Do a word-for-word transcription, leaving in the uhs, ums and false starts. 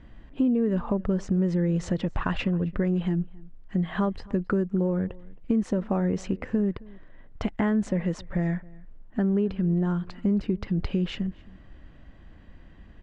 He knew the hopeless misery such a passion would bring him, and helped the good Lord, in so far as he could, to answer his prayer, and lead him not into temptation.